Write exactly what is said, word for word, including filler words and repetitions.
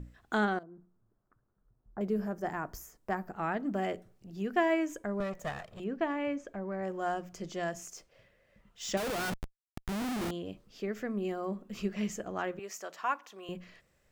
Um, I do have the apps back on, but you guys are where it's at. You guys are where I love to just show up, me, hear from you. You guys, a lot of you still talk to me.